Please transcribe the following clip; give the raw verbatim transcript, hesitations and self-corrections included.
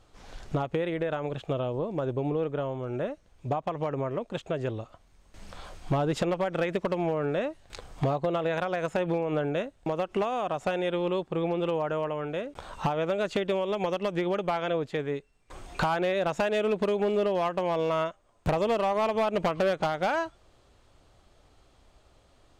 నా పేరు ఈడే రామకృష్ణారావు, మాది బొమ్మలూరు గ్రామం అండి, బాపలపాడు మండలం, కృష్ణా జిల్లా. మాది చిన్నపాటి రైతు కుటుంబం అండి. మాకు నాలుగు ఎకరాల ఎగసాయ భూమి ఉందండి. మొదట్లో రసాయన ఎరువులు, పురుగు మందులు వాడేవాళ్ళం అండి. ఆ విధంగా చేయటం వల్ల మొదట్లో దిగుబడి బాగానే వచ్చేది. కానీ రసాయన ఎరువులు, పురుగు మందులు వాడటం వలన ప్రజలు రోగాల బారిన పడటమే కాక